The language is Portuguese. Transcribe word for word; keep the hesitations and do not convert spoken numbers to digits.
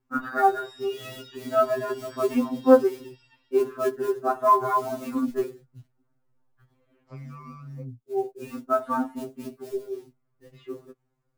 Nada assim, que na verdade não fazia um padrinho. Ele foi preso para salvar um amigo dele. O que passou assim, tipo, deixa eu ver.